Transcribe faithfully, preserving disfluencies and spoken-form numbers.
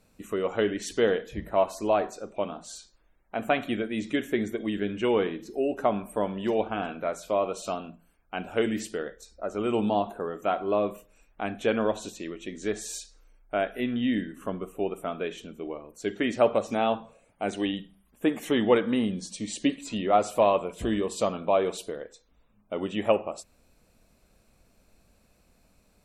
you for your Holy Spirit who casts light upon us. And thank you that these good things that we've enjoyed all come from your hand as Father, Son, and Holy Spirit, as a little marker of that love and generosity which exists uh, in you from before the foundation of the world. So please help us now as we think through what it means to speak to you as Father through your Son and by your Spirit. Uh, would you help us?